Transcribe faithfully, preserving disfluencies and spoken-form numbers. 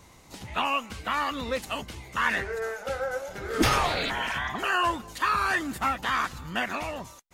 Don, don, little planet! No, no time for that, metal!